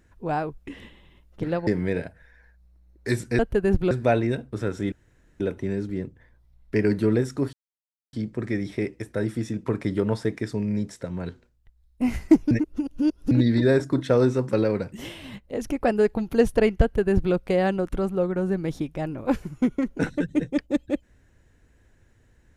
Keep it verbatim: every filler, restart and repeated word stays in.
Wow, qué lobo. Eh, mira, es, es, Te es desbloqueé. válida, o sea, sí, la tienes bien, pero yo la escogí porque dije, está difícil porque yo no sé qué es un nixtamal. En mi vida he escuchado esa palabra. Es que cuando cumples treinta te desbloquean otros logros de mexicano.